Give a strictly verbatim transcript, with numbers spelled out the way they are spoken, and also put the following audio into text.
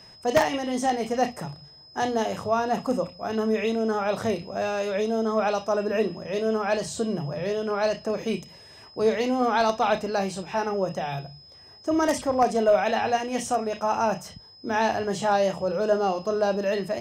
فدائما الإنسان يتذكر أن إخوانه كثر، وأنهم يعينونه على الخير، ويعينونه على طلب العلم، ويعينونه على السنة، ويعينونه على التوحيد، ويعينونه على طاعة الله سبحانه وتعالى. ثم نشكر الله جل وعلا على أن يسر لقاءات مع المشايخ والعلماء وطلاب العلم.